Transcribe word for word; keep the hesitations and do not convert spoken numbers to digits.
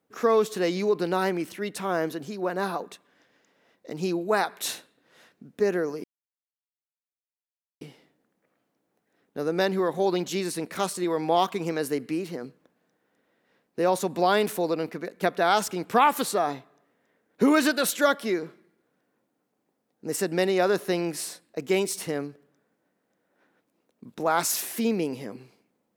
crows today, you will deny me three times. And he went out and he wept bitterly. Now the men who were holding Jesus in custody were mocking him as they beat him. They also blindfolded him and kept asking, prophesy, who is it that struck you? And they said many other things against him, blaspheming him.